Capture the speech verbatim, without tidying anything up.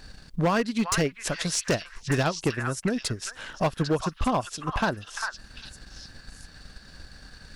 Why did you take such a step without giving us notice, after what had passed at the palace?